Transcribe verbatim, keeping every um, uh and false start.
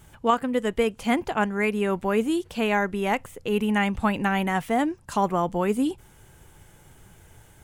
Welcome to the Big Tent on Radio Boise, K R B X eighty-nine point nine F M, Caldwell, Boise.